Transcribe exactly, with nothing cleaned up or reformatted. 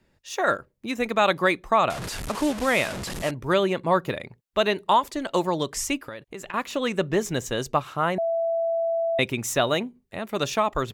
Sure, you think about a great product, a cool brand, and brilliant marketing, but an often overlooked secret is actually the businesses behind making selling, and for the shoppers,